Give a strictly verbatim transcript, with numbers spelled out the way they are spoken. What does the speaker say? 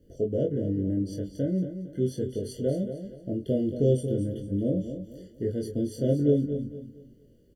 probable, même certain, que cet os-là, en tant que cause de notre mort, est responsable